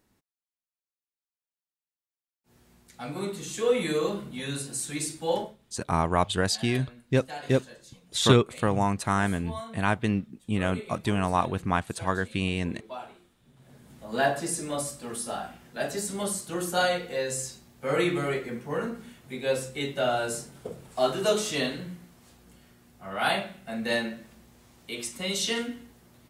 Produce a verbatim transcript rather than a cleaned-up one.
I'm going to show you use Swiss ball. Uh, Rob's Rescue. Yep, yep. For, so for a long time, and and I've been you know doing a lot with my photography and. Latissimus dorsi. Latissimus dorsi is very very important because it does adduction, all right, and then extension